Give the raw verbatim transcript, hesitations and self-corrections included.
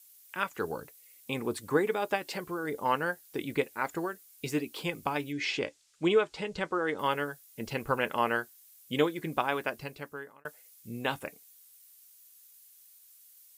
afterward. And what's great about that temporary honor that you get afterward is that it can't buy you shit. When you have ten temporary honor and ten permanent honor, you know what you can buy with that ten temporary honor? Nothing.